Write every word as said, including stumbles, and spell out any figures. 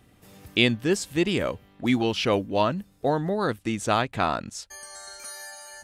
In this video, we will show one or more of these icons.